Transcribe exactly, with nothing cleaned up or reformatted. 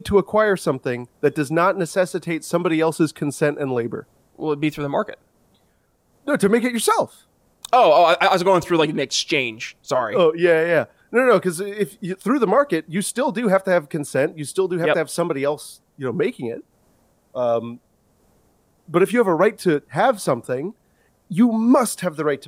to acquire something that does not necessitate somebody else's consent and labor? Well, it'd be through the market. No, to make it yourself. Oh, oh I, I was going through like an exchange. Sorry. Oh, yeah, yeah. No, no, no, because if you, through the market, you still do have to have consent. You still do have yep. to have somebody else, you know, making it. Um, but if you have a right to have something, you must have the right to